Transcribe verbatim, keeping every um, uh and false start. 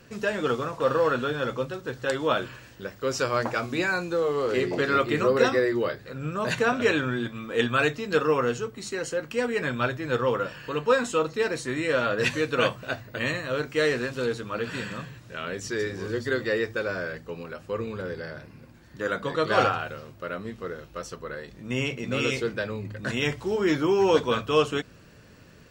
veinte años que lo conozco a Robert, el dueño de los contactos, está igual. Las cosas van cambiando, eh, y, pero lo que y no Robert queda igual. No cambia el, el maletín de Robert. Yo quisiera saber qué había en el maletín de Robert. Pues lo pueden sortear ese día de Pietro, ¿eh? A ver qué hay dentro de ese maletín, ¿no? No, ese, yo creo que ahí está la, como la fórmula de la... De la Coca-Cola. Claro, para mí por, pasa por ahí. Ni, no ni, lo suelta nunca. Ni Scooby-Doo con todo su...